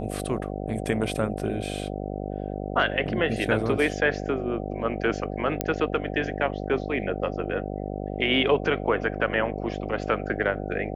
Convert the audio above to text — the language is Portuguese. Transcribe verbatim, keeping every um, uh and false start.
um futuro em que tem bastantes. Mano, é que imagina, tu disseste de, de manutenção. De manutenção também tens em cabos de gasolina, estás a ver? E outra coisa que também é um custo bastante grande em